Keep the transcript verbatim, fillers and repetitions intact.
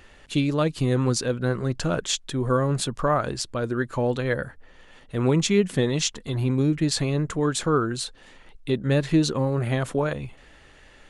He, like him, was evidently touched, to her own surprise, by the recalled air, and when she had finished, and he moved his hand towards hers, it met his own halfway.